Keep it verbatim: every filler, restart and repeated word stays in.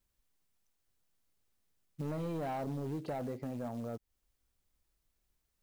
नहीं यार, मूवी क्या देखने जाऊंगा।